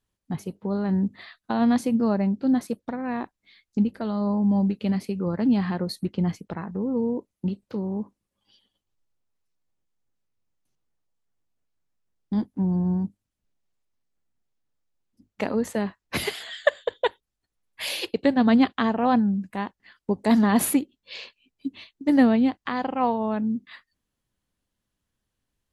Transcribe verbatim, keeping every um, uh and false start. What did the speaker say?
Nasi pulen. Kalau nasi goreng tuh nasi pera. Jadi kalau mau bikin nasi goreng ya harus bikin nasi pera dulu gitu. Mm-mm. Gak usah. Itu namanya aron, Kak. Bukan nasi. Itu namanya aron.